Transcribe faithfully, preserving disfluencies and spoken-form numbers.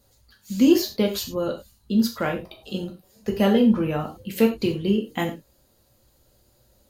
These texts were inscribed in the Calendria effectively and